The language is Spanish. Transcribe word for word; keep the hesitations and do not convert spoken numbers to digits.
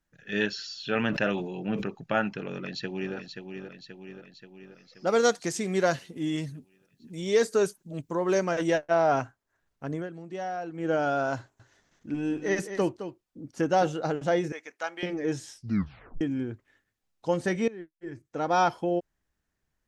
Es realmente algo muy preocupante lo de la inseguridad, inseguridad, inseguridad, inseguridad, La inseguridad. verdad que sí, mira, y, y esto es un problema ya a nivel mundial, mira, l- esto se da a raíz de que también es el conseguir trabajo,